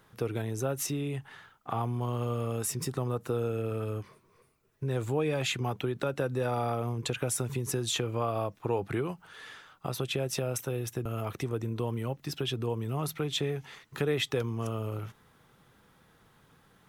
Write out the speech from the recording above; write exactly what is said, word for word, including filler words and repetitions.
de organizații, am simțit la un moment dat nevoia și maturitatea de a încerca să înființez ceva propriu. Asociația asta este activă din două mii optsprezece două mii nouăsprezece, creștem